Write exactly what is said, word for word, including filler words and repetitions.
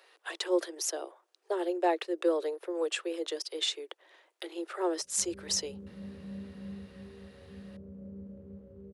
I told him so, nodding back to the building from which we had just issued, and he promised secrecy.